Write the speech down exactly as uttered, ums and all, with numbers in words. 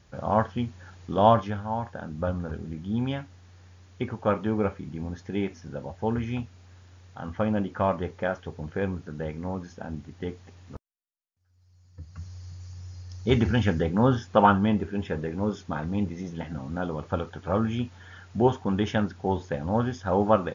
artery, large heart and pulmonary oligemia. Echocardiography demonstrates the pathology, and finally cardiac cath to confirm the diagnosis and detect. ايه الديفرنشال دايجنوز؟ طبعا المين ديفرنشال دايجنوز مع المين ديزيز اللي احنا قلنا اللي هو الفالوتيترالوجي. both conditions cause cyanosis. however the